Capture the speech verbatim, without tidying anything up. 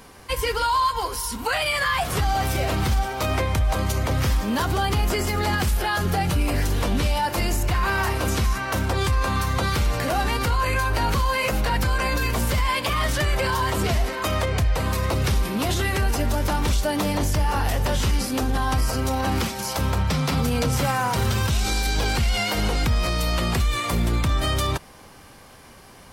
Глобус вы не найдете. На планете Земля стран таких не отыскать, кроме той роковой, в которой вы все не живете. Не живете, потому что нельзя это жизнью назвать. Нельзя.